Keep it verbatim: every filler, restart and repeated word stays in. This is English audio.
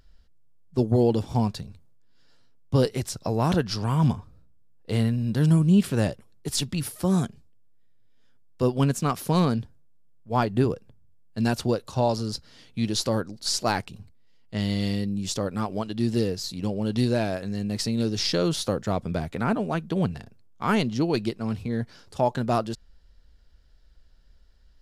the world of haunting. But it's a lot of drama, and there's no need for that. It should be fun. But when it's not fun, why do it? And that's what causes you to start slacking. And you start not wanting to do this. You don't want to do that. And then next thing you know, the shows start dropping back. And I don't like doing that. I enjoy getting on here talking about just